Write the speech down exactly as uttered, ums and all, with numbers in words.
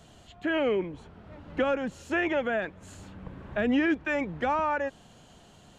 tombs, go to sing events, and you think God is